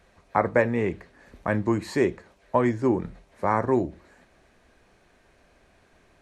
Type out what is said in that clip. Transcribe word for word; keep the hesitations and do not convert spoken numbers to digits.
arbennig. Mae'n bwysig. Oeddwn. Farw.